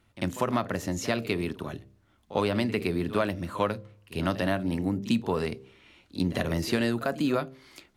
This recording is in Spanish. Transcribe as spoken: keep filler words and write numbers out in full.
en forma presencial que virtual. Obviamente que virtual es mejor que no tener ningún tipo de intervención educativa,